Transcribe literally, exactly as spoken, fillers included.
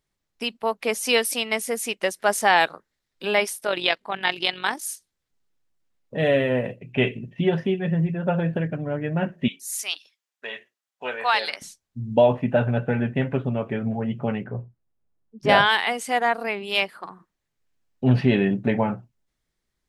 Tipo que sí o sí necesites pasar la historia con alguien más. Eh, que sí o sí necesitas hacer historia con alguien más, sí. Sí. Pues, puede ¿Cuál ser. es? Boxitas en Astral del Tiempo es uno que es muy icónico. Ya. Ya ese era re viejo. Un sí, del Play One.